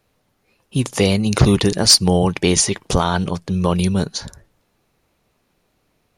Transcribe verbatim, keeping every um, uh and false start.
He then included a small basic plan of the monument.